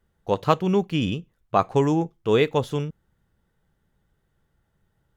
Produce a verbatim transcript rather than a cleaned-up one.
কথাটোনো কি পাখৰু তয়ে কচোন